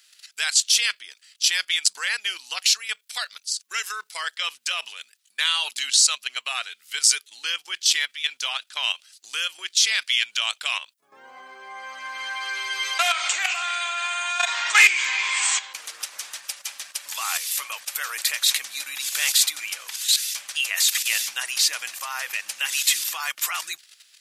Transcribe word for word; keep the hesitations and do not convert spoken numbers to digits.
That's Champion, Champion's brand new luxury apartments, River Park of Dublin. Now do something about it. Visit live with champion dot com. live with champion dot com. The Killer Bees! Live from the Veritex Community Bank Studios, E S P N ninety-seven point five and ninety-two point five proudly